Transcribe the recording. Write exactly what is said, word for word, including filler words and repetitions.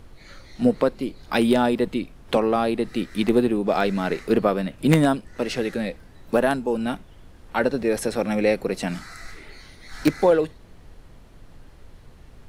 മുപ്പത്തി അയ്യായിരത്തി തൊള്ളായിരത്തി ഇരുപത് രൂപ ആയി മാറി ഒരു പവന്. ഇനി നാം പരിശോധിക്കുന്നത് വരാൻ പോകുന്ന അടുത്ത ദിവസത്തെ സ്വർണ്ണവിലയെക്കുറിച്ചാണ്. ഇപ്പോൾ